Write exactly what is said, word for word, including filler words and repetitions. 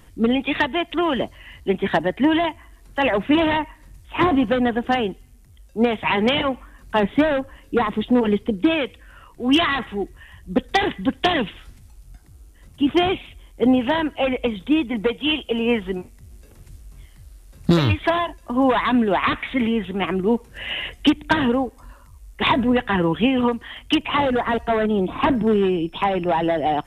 من الانتخابات الاولى. الانتخابات الاولى طلعوا فيها صحابي بين ظفرين، ناس عاناو قاساو يعرفوا شنو الاستبداد ويعرفوا بالطرف بالطرف كيفاش النظام الجديد البديل اللي يلزم. اللي صار هو عملوا عكس اللي يلزم يعملوه. كي تقهروا حبوا يقهروا غيرهم، كي تحايلوا على القوانين حبوا يتحايلوا على